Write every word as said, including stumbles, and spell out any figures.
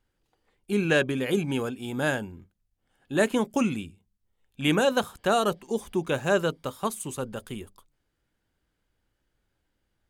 إلا بالعلم والإيمان. لكن قل لي، لماذا اختارت أختك هذا التخصص الدقيق؟